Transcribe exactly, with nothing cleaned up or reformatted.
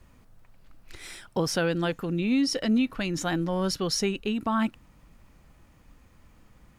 Also in local news, new Queensland laws will see e-bike